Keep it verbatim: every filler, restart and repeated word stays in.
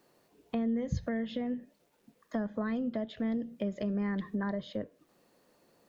In this version, the Flying Dutchman is a man, not a ship.